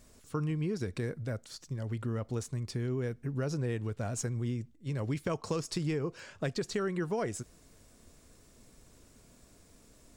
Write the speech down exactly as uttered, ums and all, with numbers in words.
for new music it, that, you know, we grew up listening to. It, it resonated with us, and we, you know, we felt close to you, like just hearing your voice.